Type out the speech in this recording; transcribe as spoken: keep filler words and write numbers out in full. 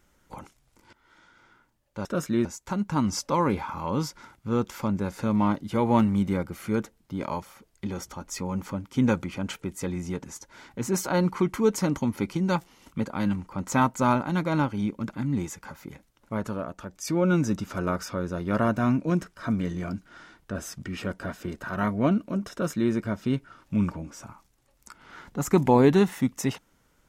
Das, das Tantan Story House wird von der Firma Jowon Media geführt, die auf Illustration von Kinderbüchern spezialisiert ist. Es ist ein Kulturzentrum für Kinder mit einem Konzertsaal, einer Galerie und einem Lesecafé. Weitere Attraktionen sind die Verlagshäuser Yoradang und Chameleon, das Büchercafé Taragwon und das Lesecafé Mungongsa. Das Gebäude fügt sich